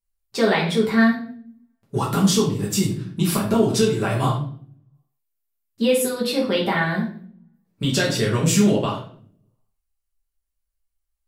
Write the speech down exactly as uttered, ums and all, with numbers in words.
就拦住他。我当受你的禁，你反到我这里来吗？耶稣却回答：你暂且容许我吧。